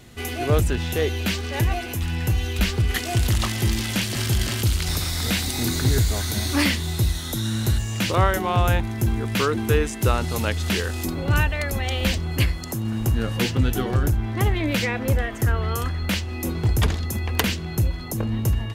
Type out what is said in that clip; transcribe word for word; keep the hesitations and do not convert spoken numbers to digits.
You're supposed to shake. Sorry, Molly. Your birthday's done until next year. Water, wait. Yeah, open the door. Kind of maybe grab me that towel.